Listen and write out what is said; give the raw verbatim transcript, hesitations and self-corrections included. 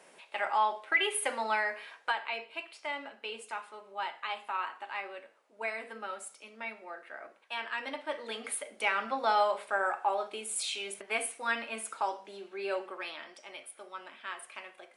that are all pretty similar, but I picked them based off of what I thought that I would wear the most in my wardrobe. And I'm gonna put links down below for all of these shoes. This one is called the Rio Grande, and it's the one that has kind of like